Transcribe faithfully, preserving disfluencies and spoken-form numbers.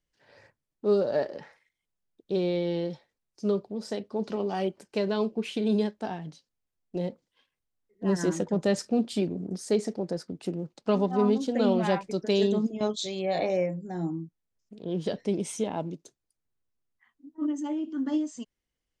O eh eh, tu não consegue controlar e tu quer dar um cochilinho à tarde, né. Não sei se Exato. acontece contigo, não sei se acontece contigo, Não, não provavelmente tenho não, já que tu hábito de tem dormir ao dia. É, não. já tem esse hábito. Não, mas aí também, assim